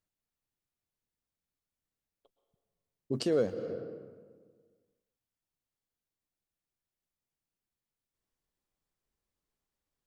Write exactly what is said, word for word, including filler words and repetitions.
Ok, ouais.